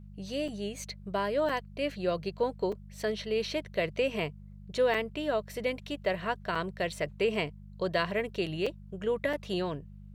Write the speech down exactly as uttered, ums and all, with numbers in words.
ये yeast bioactive यौगिकों को संश्लेषित करते हैं, जो एंटीऑक्सीडेंट की तरह काम कर सकते हैं, उदाहरण के लिए ग्लूटाथिओन।